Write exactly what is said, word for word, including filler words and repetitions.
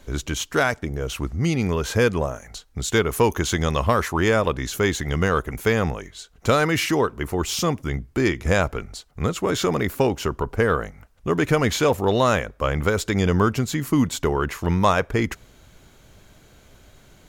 is distracting us with meaningless headlines instead of focusing on the harsh realities facing American families. Time is short before something big happens, and that's why so many folks are preparing. They're becoming self-reliant by investing in emergency food storage from My Patriot.